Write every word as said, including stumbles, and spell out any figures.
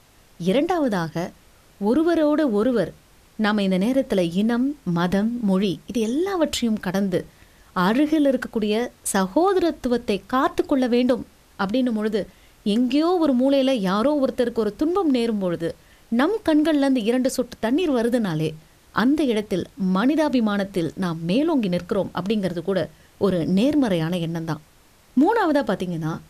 இரண்டாவதாக, ஒருவரோடு ஒருவர் நாம் இந்த நேரத்தில் இனம், மதம், மொழி இது எல்லாவற்றையும் கடந்து அருகில் இருக்கக்கூடிய சகோதரத்துவத்தை காத்து கொள்ள வேண்டும் அப்படின்னும் பொழுது, எங்கேயோ ஒரு மூலையில் யாரோ ஒருத்தருக்கு ஒரு துன்பம் நேரும் பொழுது நம் கண்கள்லேருந்து இரண்டு சொட்டு தண்ணீர் வருதுனாலே அந்த இடத்தில் மனிதாபிமானத்தில் நாம் மேலோங்கி நிற்கிறோம் அப்படிங்கிறது கூட ஒரு நேர்மறையான எண்ணம் தான். மூணாவதாக பார்த்தீங்கன்னா,